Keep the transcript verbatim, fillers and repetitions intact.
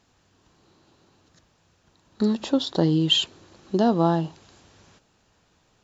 ну че стоишь давай